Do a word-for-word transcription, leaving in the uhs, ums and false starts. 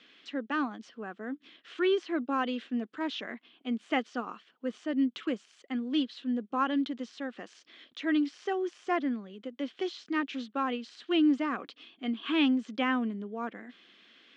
Her balance, however, frees her body from the pressure and sets off with sudden twists and leaps from the bottom to the surface, turning so suddenly that the fish snatcher's body swings out and hangs down in the water.